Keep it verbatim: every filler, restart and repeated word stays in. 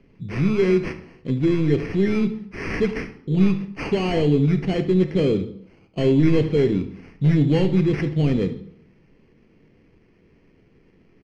G H, and getting your free six-week trial when you type in the code, Arena thirty. You won't be disappointed.